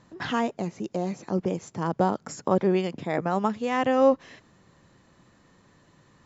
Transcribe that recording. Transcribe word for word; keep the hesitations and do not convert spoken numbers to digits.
Hi, S E S. I'll be at Starbucks ordering a caramel macchiato.